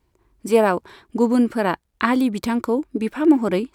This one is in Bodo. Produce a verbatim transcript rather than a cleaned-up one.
जेराव गुबुनफोरा आली बिथांखौ बिफा महरै